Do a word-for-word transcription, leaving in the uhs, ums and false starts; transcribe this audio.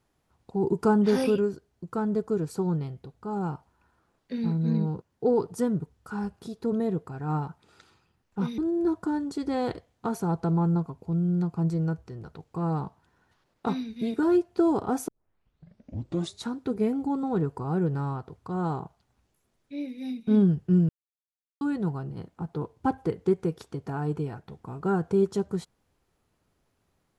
こう浮かんではい。くる、浮かんでくる想念とか、うんあうん。の、を全部書き留めるから、あ、こうん。んな感じで朝頭の中こんな感じになってんだとか、うんうあ、意ん。外と朝私ちゃんと言語能力あるなとか、うんうんううん。んうん、そういうのがね、あとパッて出てきてたアイデアとかが定着し